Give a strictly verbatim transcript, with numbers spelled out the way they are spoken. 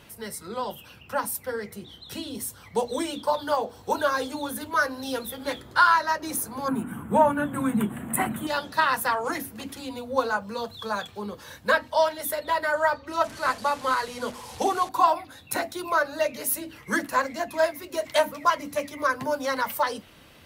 love, prosperity, peace. But we come now, we not use the man name to make all of this money. What we do with it? Take it and cause a rift between the whole of blood clot. You know. Not only say that I rob blood clot, Bob Marley, you know. Who no come, take him man legacy, return, get where if you get everybody take him man money and a fight.